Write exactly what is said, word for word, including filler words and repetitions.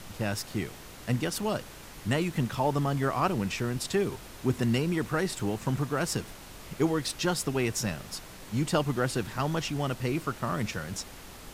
CastQ. And guess what? Now you can call them on your auto insurance too, with the Name Your Price tool from Progressive. It works just the way it sounds. You tell Progressive how much you want to pay for car insurance,